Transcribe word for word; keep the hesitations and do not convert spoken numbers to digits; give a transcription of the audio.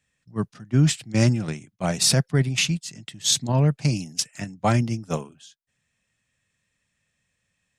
were produced manually by separating sheets into smaller panes and binding those.